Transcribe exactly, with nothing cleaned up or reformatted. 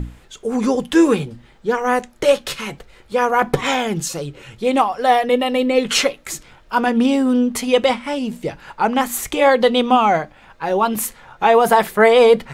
It's all you're doing. You're a dickhead. You're a pansy. You're not learning any new tricks. I'm immune to your behaviour. I'm not scared anymore. I once, I was afraid.